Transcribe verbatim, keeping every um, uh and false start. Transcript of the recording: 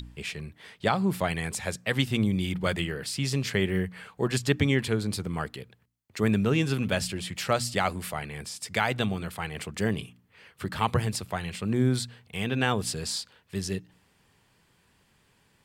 Yahoo Finance has everything you need, whether you're a seasoned trader or just dipping your toes into the market. Join the millions of investors who trust Yahoo Finance to guide them on their financial journey. For comprehensive financial news and analysis, visit